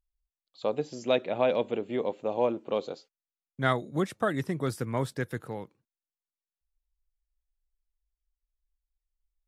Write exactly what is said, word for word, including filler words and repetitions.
So this is like a high overview of the whole process. Now, which part do you think was the most difficult?